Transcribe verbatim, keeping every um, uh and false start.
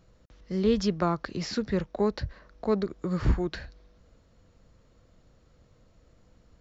леди баг и супер кот кодгфуд